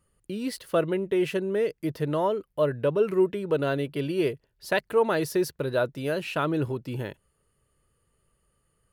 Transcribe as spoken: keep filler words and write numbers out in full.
East fermentation में ethanol और double रोटी बनाने के लिए सैक्रोमाइसीस प्रजातियाँ शामिल होती हैं।